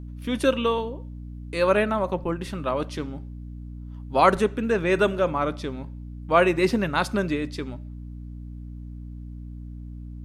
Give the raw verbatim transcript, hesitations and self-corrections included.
ఫ్యూచర్లో ఎవరైనా ఒక పొలిటీషియన్ రావచ్చేమో, వాడు చెప్పిందే వేదంగా మారొచ్చేమో, వాడి దేశాన్ని నాశనం చేయొచ్చేమో.